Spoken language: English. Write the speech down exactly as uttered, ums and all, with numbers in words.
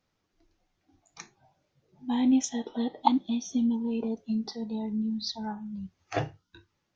Many settled and assimilated into their new surroundings.